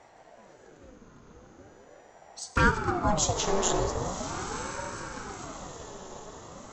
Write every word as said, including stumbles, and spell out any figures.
Ставка больше, чем жизнь.